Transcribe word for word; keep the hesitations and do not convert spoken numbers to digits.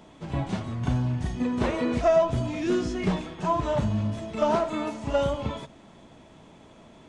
Ain't cold music on the barbara floor.